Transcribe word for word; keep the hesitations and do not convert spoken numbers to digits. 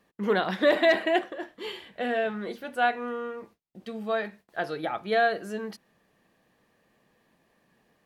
Genau. ähm, ich würde sagen, du wolltest, also ja, wir sind